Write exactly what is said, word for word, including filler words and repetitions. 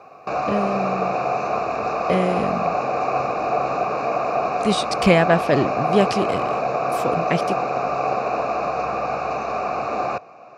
Øh, øh, det kan jeg i hvert fald virkelig øh, få en rigtig